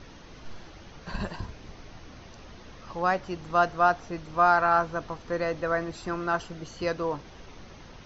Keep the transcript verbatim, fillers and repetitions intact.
Хватит два двадцать два раза повторять, давай начнем нашу беседу.